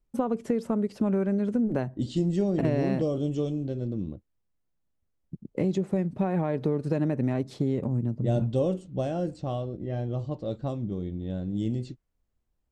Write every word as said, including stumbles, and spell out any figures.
daha vakit ayırsam büyük ihtimal öğrenirdim de. İkinci oyunu mu? Ee, Dördüncü oyunu denedin mi? Age of Empire hayır dördü denemedim ya ikiyi oynadım Ya ben. dört bayağı çağ, yani rahat akan bir oyun yani. Yeni çık